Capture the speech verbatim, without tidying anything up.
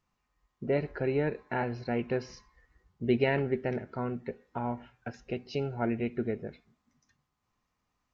Their career as writers began with an account of a sketching holiday together.